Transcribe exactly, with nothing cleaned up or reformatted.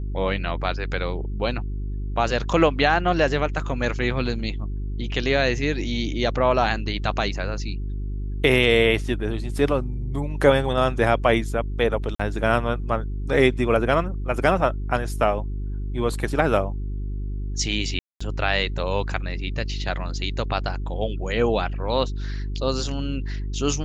Uy, no, parce, pero bueno, para ser colombiano le hace falta comer frijoles, mijo. ¿Y qué le iba a decir? Y, y ha probado la bandejita paisa, es así. Eh, si te soy sincero, nunca me he comido una bandeja paisa, pero pues las ganas, no han- no han- eh, digo, las ganas, las ganas han, han estado. ¿Y vos qué sí las has dado? Sí, sí, eso trae de todo, carnecita, chicharroncito, patacón, huevo, arroz. Eso es un, eso es